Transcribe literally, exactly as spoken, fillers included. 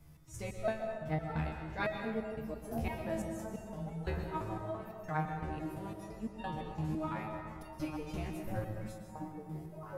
Stay put, get right. Drive under the foot of campus. Like a combo, drive under the foot. You know why. Take a chance at her first.